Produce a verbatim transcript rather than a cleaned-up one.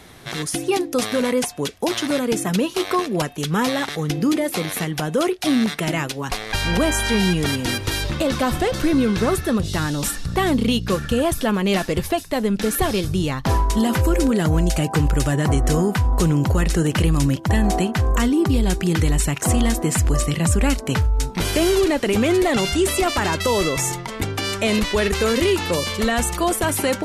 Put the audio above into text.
doscientos dólares por ocho dólares a México, Guatemala, Honduras, El Salvador y Nicaragua. Western Union. El café Premium Roast de McDonald's. Tan rico que es la manera perfecta de empezar el día. La fórmula única y comprobada de Dove, con un cuarto de crema humectante, alivia la piel de las axilas después de rasurarte. Tengo una tremenda noticia para todos. En Puerto Rico, las cosas se